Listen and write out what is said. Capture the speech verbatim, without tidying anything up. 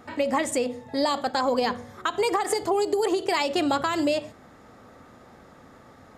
अपने घर से लापता हो गया। अपने घर से थोड़ी दूर ही किराए के मकान में